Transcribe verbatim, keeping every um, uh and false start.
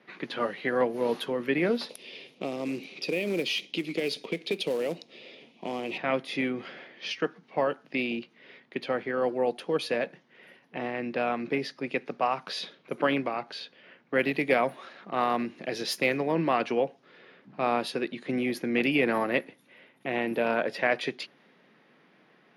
Guitar Hero World Tour videos. Um, today I'm going to give you guys a quick tutorial on how to strip apart the Guitar Hero World Tour set and um, basically get the box, the brain box, ready to go um, as a standalone module uh, so that you can use the MIDI in on it and uh, attach it to